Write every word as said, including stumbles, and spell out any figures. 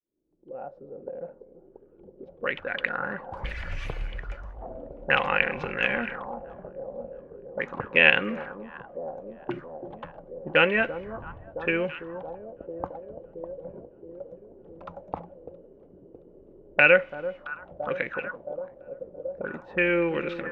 Glasses in there. Let's break that guy. Now iron's in there. Break him again. You done yet? Two. Better? Okay, cool. forty-two, we're just gonna